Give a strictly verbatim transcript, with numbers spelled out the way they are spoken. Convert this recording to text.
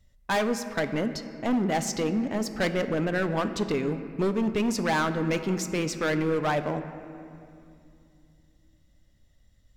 I was pregnant and nesting, as pregnant women are wont to do, moving things around and making space for a new arrival.